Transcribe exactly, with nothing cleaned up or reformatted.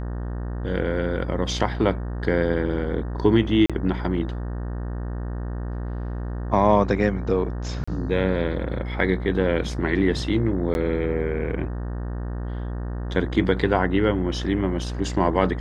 آه، ارشح لك آه، كوميدي ابن حميدو. اه، ده جامد دوت. ده حاجة كده، اسماعيل ياسين وتركيبة كده عجيبة، ممثلين ما مثلوش مع بعض